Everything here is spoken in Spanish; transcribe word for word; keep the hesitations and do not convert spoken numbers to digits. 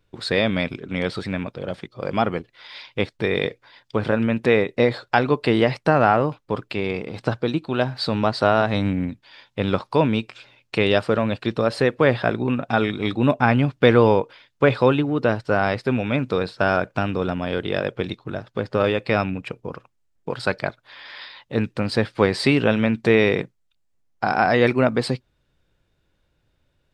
U C M, el universo cinematográfico de Marvel. Este, pues realmente es algo que ya está dado porque estas películas son basadas en, en los cómics que ya fueron escritos hace pues algún, al- algunos años, pero pues Hollywood hasta este momento está adaptando la mayoría de películas, pues todavía queda mucho por, por sacar. Entonces, pues sí, realmente hay algunas veces